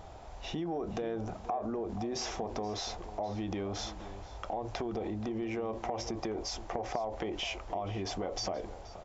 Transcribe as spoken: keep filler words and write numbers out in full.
He would then upload these photos or videos onto the individual prostitute's profile page on his website.